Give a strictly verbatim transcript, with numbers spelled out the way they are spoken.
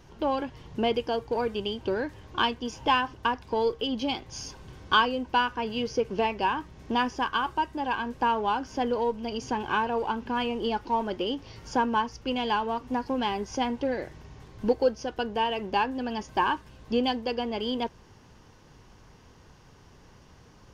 doktor, medical coordinator, I T staff at call agents. Ayon pa kay Yusek Vega, nasa apat na raang tawag sa loob ng isang araw ang kayang i-accommodate sa mas pinalawak na command center. Bukod sa pagdaragdag ng mga staff, dinagdagan na rin at